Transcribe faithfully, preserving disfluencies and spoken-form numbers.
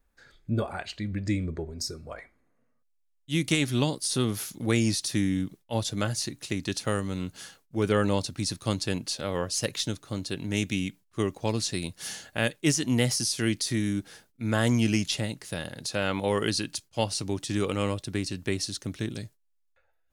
not actually redeemable in some way. You gave lots of ways to automatically determine whether or not a piece of content or a section of content may be poor quality. Uh, is it necessary to manually check that, um, or is it possible to do it on an automated basis completely?